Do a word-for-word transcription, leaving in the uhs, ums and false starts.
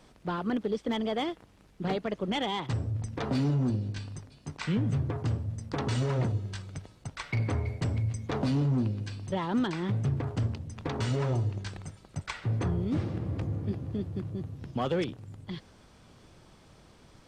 బామ్మని పిలుస్తున్నాను కదా, భయపడకున్నారా? రామ్మా. మాధవి,